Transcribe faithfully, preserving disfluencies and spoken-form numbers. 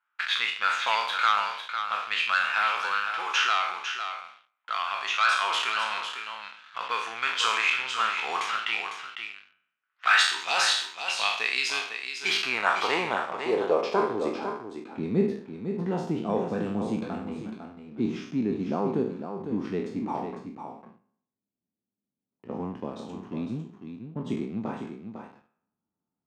ich nicht mehr fort kann, hat mich mein Herr wollen totschlagen. Da habe ich was ausgenommen. Aber womit soll ich nun mein Brot verdienen? Weißt du was? Sprach der Esel. Ich gehe nach Bremen und werde dort Stadtmusik. Geh mit, geh mit und lass dich auch bei der Musik annehmen. Ich spiele die Laute, du schlägst die Pauken. Der Hund war zufrieden und sie gingen weiter.